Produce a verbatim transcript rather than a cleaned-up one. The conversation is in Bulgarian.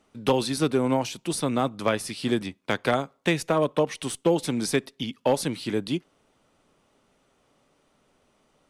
дози за денонощието са над двайсет хиляди. Така, те стават общо сто осемдесет и осем хиляди,